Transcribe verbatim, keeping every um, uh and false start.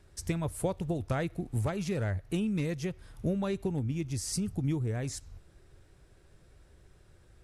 O sistema fotovoltaico vai gerar, em média, uma economia de cinco mil reais